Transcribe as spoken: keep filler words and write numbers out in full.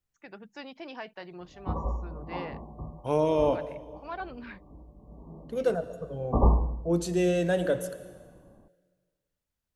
けど、普通に手に入ったりもしますので、あなんかね、あ。困らない。ってことは、なんかその、お家で何か作